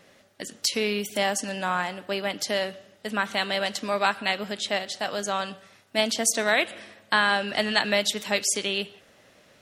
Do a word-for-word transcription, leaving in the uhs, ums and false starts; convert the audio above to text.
was it two thousand nine, we went to, with my family, I went to Mooroolbark Neighbourhood Church that was on Manchester Road, um, and then that merged with Hope City.